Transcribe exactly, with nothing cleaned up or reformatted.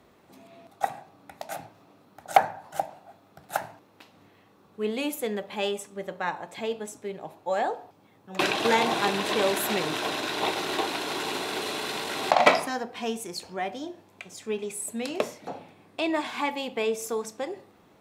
We loosen the paste with about a tablespoon of oil and we blend until smooth. So the paste is ready, it's really smooth. In a heavy base saucepan,